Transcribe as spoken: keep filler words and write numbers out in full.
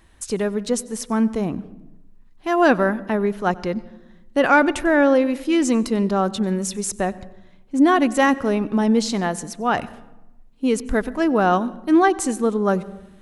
over just this one thing. However, I reflected, that arbitrarily refusing to indulge him in this respect is not exactly my mission as his wife. He is perfectly well and likes his little luxury.